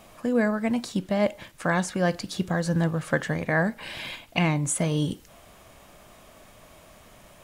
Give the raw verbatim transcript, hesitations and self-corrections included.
where we're going to keep it. For us, we like to keep ours in the refrigerator and say